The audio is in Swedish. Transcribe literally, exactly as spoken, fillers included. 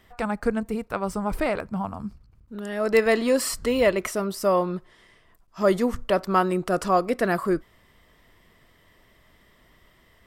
läkarna kunde inte hitta vad som var felet med honom. Nej, och det är väl just det liksom som har gjort att man inte har tagit den här sjuk...